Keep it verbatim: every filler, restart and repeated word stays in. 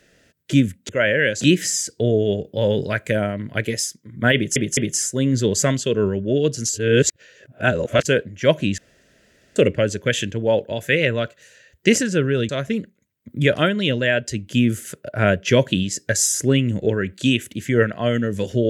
give grey area gifts or or like um I guess maybe it's maybe it's, maybe it's slings or some sort of rewards and stuff uh, for certain jockeys. Sort of posed a question to Walt off air. Like, this is a really so I think you're only allowed to give uh, jockeys a sling or a gift if you're an owner of a horse